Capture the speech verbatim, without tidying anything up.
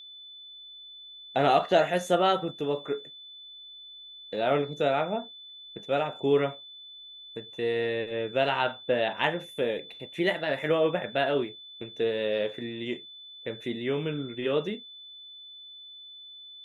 انا اكتر حصه بقى كنت بكر الالعاب اللي كنت بلعبها، كنت بلعب كوره. كنت آه، بلعب آه، عارف آه، كانت في لعبه حلوه قوي بحبها قوي. كنت آه، في اليو... كان في اليوم الرياضي.